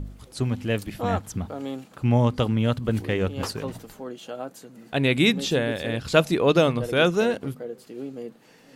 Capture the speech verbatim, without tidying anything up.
תשומת לב בפני עצמה, כמו תרמיות בנקאיות מסוימות. אני אגיד שחשבתי עוד על הנושא הזה,